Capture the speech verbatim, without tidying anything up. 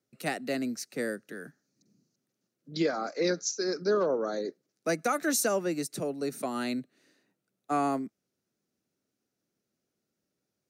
Kat Dennings' character. Yeah, it's they're all right. Like, Doctor Selvig is totally fine. Um,